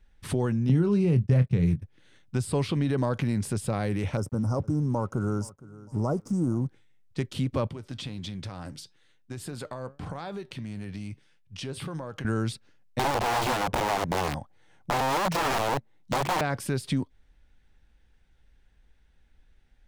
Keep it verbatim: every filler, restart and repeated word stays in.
For nearly a decade, the Social Media Marketing Society has been helping marketers like you to keep up with the changing times. This is our private community just for marketers and right now. When you join, you get access to